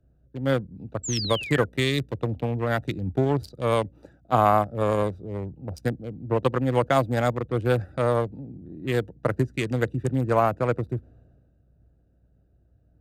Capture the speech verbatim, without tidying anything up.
Řekněme takový dva tři roky, potom k tomu byl nějaký impuls, eh, a, eh, vlastně byla to pro mě velká změna, protože, eh, je prakticky jedno, v jaký firmě děláte, ale prostě